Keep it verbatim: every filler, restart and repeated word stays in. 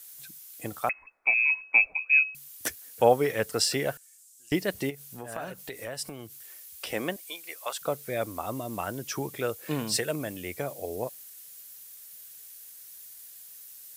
en ret, hvor vi adresserer lidt af det, hvorfor ja. det er sådan, kan man egentlig også godt være meget, meget, meget naturglad, mm. selvom man ligger over